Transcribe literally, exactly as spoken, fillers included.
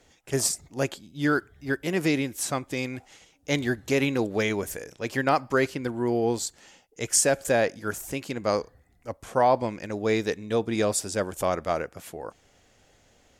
because like you're you're innovating something and you're getting away with it. Like you're not breaking the rules, except that you're thinking about a problem in a way that nobody else has ever thought about it before.